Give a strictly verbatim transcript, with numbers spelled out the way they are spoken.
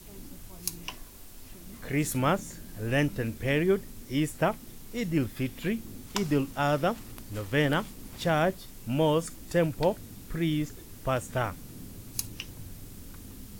Christmas, Lenten period, Easter, Eid al-Fitr, Eid al-Adha, novena, church, mosque, temple, priest, pastor.